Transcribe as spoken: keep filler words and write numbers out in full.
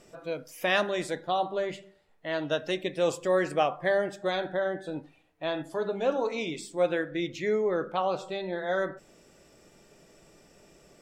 the families accomplish, and that they could tell stories about parents, grandparents, and, and for the Middle East, whether it be Jew or Palestinian or Arab,